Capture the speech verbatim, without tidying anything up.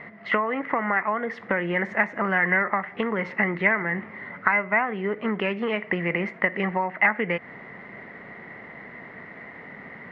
Drawing from my own experience as a learner of English and German, I value engaging activities that involve everyday